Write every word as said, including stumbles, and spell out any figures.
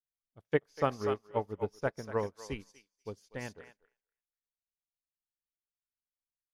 A fixed sunroof over the second row of seats was standard.